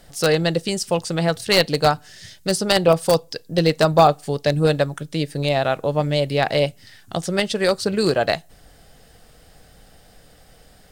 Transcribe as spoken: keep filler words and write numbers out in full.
Så, men det finns folk som är helt fredliga men som ändå har fått det lite om bakfoten hur en demokrati fungerar och vad media är. Alltså människor är också lurade.